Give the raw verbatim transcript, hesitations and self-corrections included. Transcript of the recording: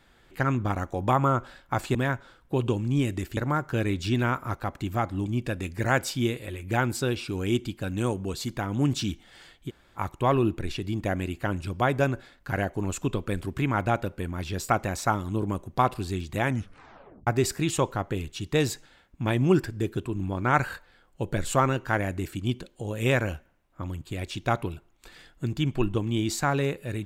Can Barack Obama afirma cu o domnie de firma că regina a captivat lumită de grație, eleganță și o etică neobosită a muncii. Actualul președinte american Joe Biden, care a cunoscut-o pentru prima dată pe majestatea sa în urmă cu patruzeci de ani, a descris-o ca pe, citez, mai mult decât un monarh, o persoană care a definit o eră. Am încheiat citatul. În timpul domniei sale,